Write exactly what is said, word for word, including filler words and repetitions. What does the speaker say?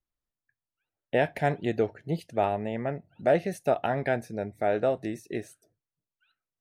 Er kann jedoch nicht wahrnehmen, welches der angrenzenden Felder dies ist.